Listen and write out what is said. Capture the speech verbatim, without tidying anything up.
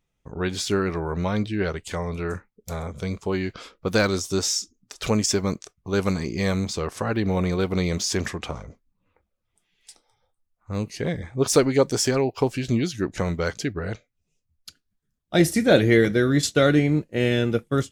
register. It'll remind you, add a calendar uh, thing for you. But that is this the twenty-seventh, eleven A M So Friday morning, eleven A M Central Time. Okay, looks like we got the Seattle Cold Fusion user group coming back too, Brad. I see that here. They're restarting, and the first